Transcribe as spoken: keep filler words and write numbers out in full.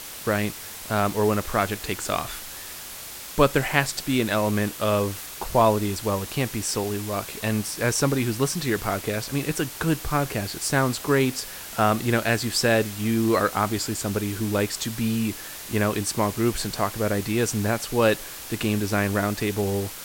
right? Um, or when a project takes off. But there has to be an element of quality as well. It can't be solely luck. And as somebody who's listened to your podcast, I mean, it's a good podcast. It sounds great. Um, you know, as you said, you are obviously somebody who likes to be, you know, in small groups and talk about ideas, and that's what the Game Design Roundtable